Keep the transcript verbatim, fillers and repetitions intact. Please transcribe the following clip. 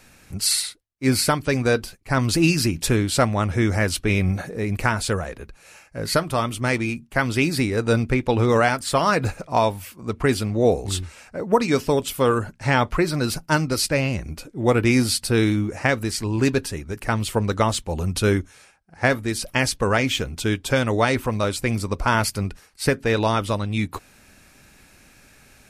is something that comes easy to someone who has been incarcerated. Uh, sometimes maybe comes easier than people who are outside of the prison walls. Mm. Uh, what are your thoughts for how prisoners understand what it is to have this liberty that comes from the gospel and to have this aspiration to turn away from those things of the past and set their lives on a new course?